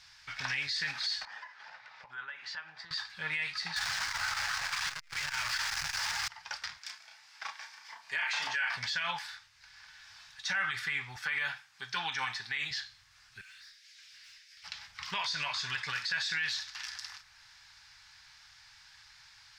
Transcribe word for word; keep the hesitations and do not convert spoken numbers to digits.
for me since probably the late seventies, early eighties. Here we have the Action Jack himself, a terribly feeble figure with double jointed knees, lots and lots of little accessories.